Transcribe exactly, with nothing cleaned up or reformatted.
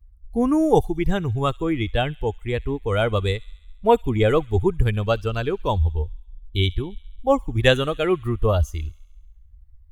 কোনো অসুবিধা নোহোৱাকৈ ৰিটাৰ্ণ প্ৰক্ৰিয়াটো কৰাৰ বাবে মই কুৰিয়াৰক বহুত ধন্যবাদ জনালেও কম হ'ব। এইটো বৰ সুবিধাজনক আৰু দ্ৰুত আছিল।